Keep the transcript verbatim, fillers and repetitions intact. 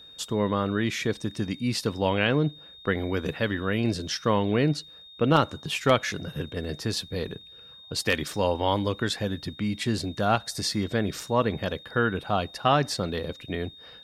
Storm Henri shifted to the east of Long Island, bringing with it heavy rains and strong winds, but not the destruction that had been anticipated. A steady flow of onlookers headed to beaches and docks to see if any flooding had occurred at high tide Sunday afternoon,